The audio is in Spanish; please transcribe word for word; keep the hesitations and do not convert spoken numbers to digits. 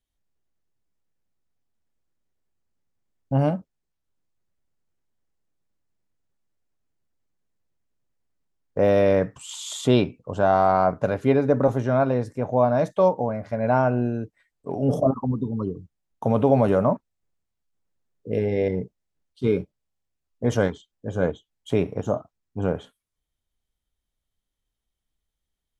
Ujú. Eh, pues sí, o sea, ¿te refieres de profesionales que juegan a esto o en general un jugador como tú como yo? Como tú como yo, ¿no? Eh, sí, eso es, eso es, sí, eso, eso es.